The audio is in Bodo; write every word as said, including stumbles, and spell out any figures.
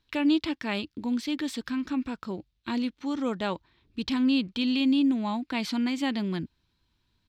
अस्कारनि थाखाय गंसे गोसोखां खाम्फाखौ आलिपुर र'डआव बिथांनि दिल्लीनि न'आव गायसननाय जादोंमोन।